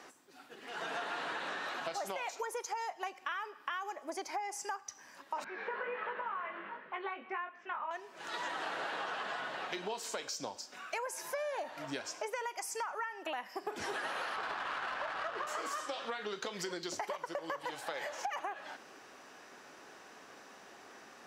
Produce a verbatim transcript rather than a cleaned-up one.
That's was, not... there, was it her, like, um, I was it her snot? Or did somebody come on and, like, dab snot on? It was fake snot. It was fake? Yes. Is there, like, a snot wrangler? A snot wrangler comes in and just dumps it all over your face. Yeah.